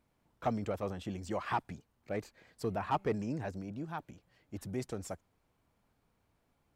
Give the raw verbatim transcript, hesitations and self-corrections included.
coming to a thousand shillings, you're happy, right? So the happening has made you happy. It's based on success.